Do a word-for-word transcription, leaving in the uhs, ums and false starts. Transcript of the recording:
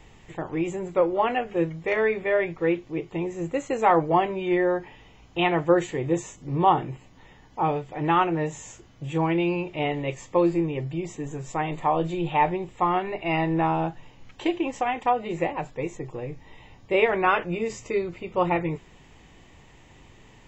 different reasons, but one of the very, very great things is this is our one year anniversary this month of Anonymous joining and exposing the abuses of Scientology, having fun, and uh, kicking Scientology's ass, basically. They are not used to people having